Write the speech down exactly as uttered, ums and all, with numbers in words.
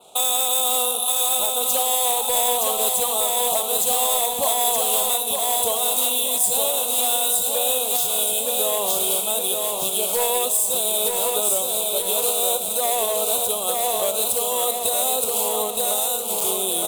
همه جا بار تو، همه جا پای منی، تو انیس انیس شیدای منی. دیگه غصه ندارم و گرفتار تو، آره تو درمون